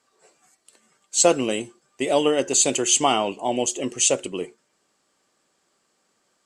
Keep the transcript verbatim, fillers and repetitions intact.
Suddenly, the elder at the center smiled almost imperceptibly.